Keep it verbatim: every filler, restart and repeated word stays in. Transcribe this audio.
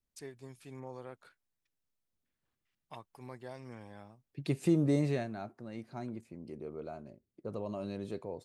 Sevdiğim film olarak aklıma gelmiyor ya. Peki film deyince yani aklına ilk hangi film geliyor böyle hani ya da bana önerecek olsan?